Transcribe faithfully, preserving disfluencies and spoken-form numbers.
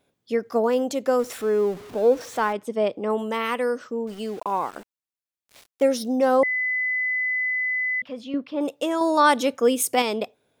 You're going to go through both sides of it no matter who you are. There's no... Because you can illogically spend